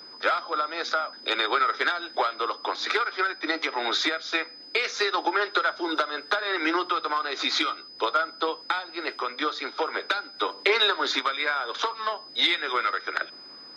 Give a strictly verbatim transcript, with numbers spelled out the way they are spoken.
Debajo de la mesa, en el gobierno regional, cuando los consejeros regionales tenían que pronunciarse, ese documento era fundamental en el minuto de tomar una decisión. Por lo tanto, alguien escondió ese informe tanto en la Municipalidad de Osorno y en el gobierno regional.